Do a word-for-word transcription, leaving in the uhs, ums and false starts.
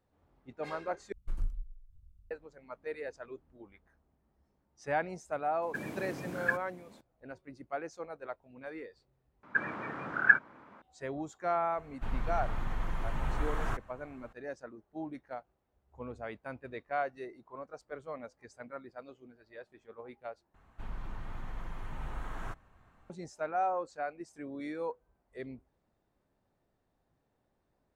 y tomando acciones en materia de salud pública. Se han instalado trece nuevos baños en las principales zonas de la Comuna diez. Se busca mitigar las acciones que pasan en materia de salud pública con los habitantes de calle y con otras personas que están realizando sus necesidades fisiológicas. Los instalados se han distribuido en